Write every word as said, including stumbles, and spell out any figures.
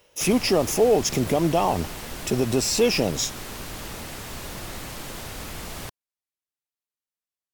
future unfolds can come down to the decisions